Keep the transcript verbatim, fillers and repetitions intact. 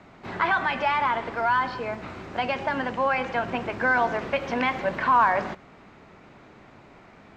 I helped my dad out at the garage here, but I guess some of the boys don't think that girls are fit to mess with cars.